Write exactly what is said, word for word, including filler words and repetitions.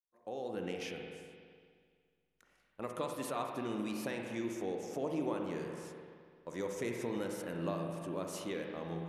all the nations. And of course, this afternoon, we thank you for forty-one years of your faithfulness and love to us here at Amu